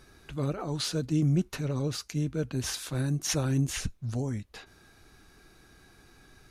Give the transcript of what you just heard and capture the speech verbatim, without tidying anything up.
und war außerdem Mitherausgeber des Fanzines Void.